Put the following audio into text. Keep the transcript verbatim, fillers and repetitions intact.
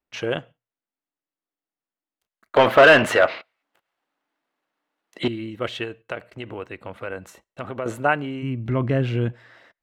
Czy konferencja. I właśnie tak nie było tej konferencji. Tam chyba znani blogerzy